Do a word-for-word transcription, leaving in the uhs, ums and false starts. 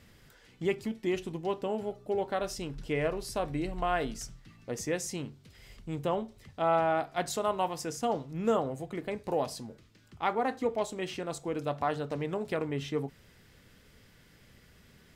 E aqui o texto do botão eu vou colocar assim, quero saber mais. Vai ser assim. Então, uh, adicionar nova seção? Não, eu vou clicar em próximo. Agora aqui eu posso mexer nas cores da página também, não quero mexer. Eu vou...